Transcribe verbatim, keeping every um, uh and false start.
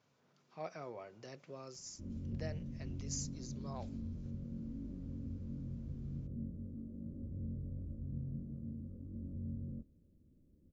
However, that was then and this is now.